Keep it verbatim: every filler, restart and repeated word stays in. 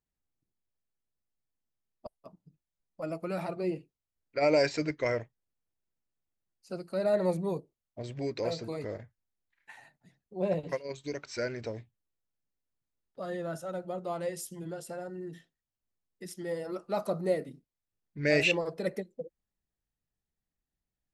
ولا كلية حربية؟ لا لا، استاد القاهرة. استاد القاهرة، أنا مظبوط. مظبوط، اه طيب استاد كويس. القاهرة. ماشي. خلاص دورك تسألني طيب. طيب أسألك برضو على اسم مثلا، اسم لقب نادي. يعني زي ما ماشي. قلت لك كده.